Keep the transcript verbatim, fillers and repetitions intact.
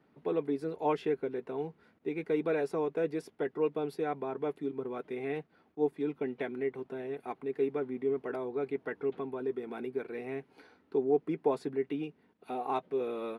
Couple of reasons और share कर लेता हूँ। देखिए कई बार ऐसा होता है जिस पेट्रोल पंप से आप बार बार फ्यूल भरवाते हैं वो फ्यूल कंटेमिनेट होता है। आपने कई बार वीडियो में पढ़ा होगा कि पेट्रोल पंप वाले बेईमानी कर रहे हैं, तो वो भी पॉसिबिलिटी आप